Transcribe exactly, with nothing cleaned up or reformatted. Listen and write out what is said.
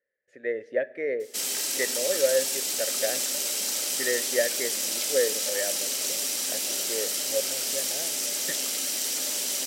Si le decía que, que no, iba a decir sarcasmo. Si le decía que sí, pues obviamente. Así que mejor no decía nada.